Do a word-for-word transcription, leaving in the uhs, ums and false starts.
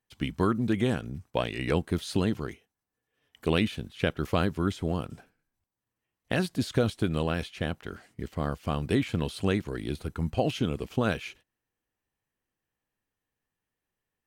to be burdened again by a yoke of slavery. Galatians chapter five, verse one. As discussed in the last chapter, if our foundational slavery is the compulsion of the flesh,